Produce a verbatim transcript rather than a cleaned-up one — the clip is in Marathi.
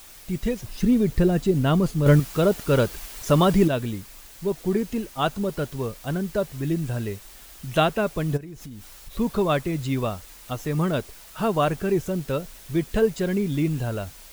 तिथेच श्री विठ्ठलाचे नामस्मरण करत करत समाधी लागली व कुडीतील आत्मतत्व अनंतात विलीन झाले. जाता पंढरीसी सुख वाटे जीवा असे म्हणत हा वारकरी संत विठ्ठलचरणी लीन झाला.